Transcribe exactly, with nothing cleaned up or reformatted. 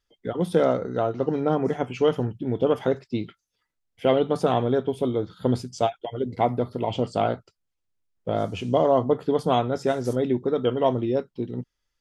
يعني بص، هي يعني رغم انها مريحه في شويه فمتعبه في حاجات كتير. في عمليات مثلا عمليه توصل لخمس ست ساعات، وعمليات بتعدي اكتر ل عشر ساعات. فمش بقرا اخبار كتير، بسمع عن الناس يعني زمايلي وكده بيعملوا عمليات